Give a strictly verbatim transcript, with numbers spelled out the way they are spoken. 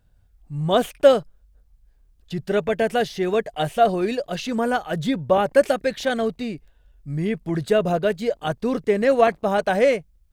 मस्त! चित्रपटाचा शेवट असा होईल अशी मला अजिबातच अपेक्षा नव्हती. मी पुढच्या भागाची आतुरतेने वाट पाहत आहे.